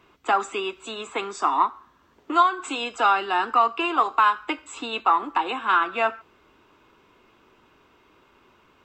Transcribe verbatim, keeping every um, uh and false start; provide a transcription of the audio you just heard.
就是至聖所，安置在兩個基路伯的翅膀底下約